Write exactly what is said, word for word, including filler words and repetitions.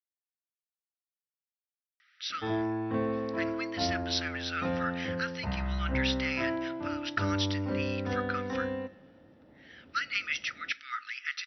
And when this episode is over, I think you will understand Bo's constant need for comfort. My name is George Bartley, and